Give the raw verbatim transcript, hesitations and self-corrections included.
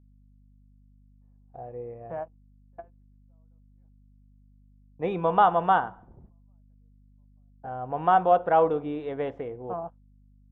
अरे यार नहीं, मम्मा मम्मा आ, मम्मा बहुत प्राउड होगी वैसे वो। हाँ।